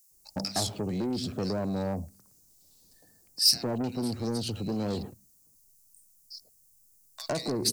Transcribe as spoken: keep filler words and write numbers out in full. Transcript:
assorbito, che abbiamo, che abbiamo avuto un'influenza su di noi. Ecco,